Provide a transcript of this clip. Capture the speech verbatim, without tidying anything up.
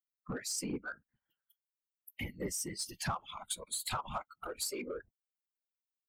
or a saber. And this is the tomahawk. So it's tomahawk or a saber.